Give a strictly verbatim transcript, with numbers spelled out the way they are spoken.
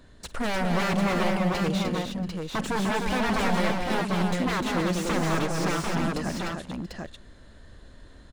Prior radio recommendation, which was repeated on their paving to naturally somewhat softening touch.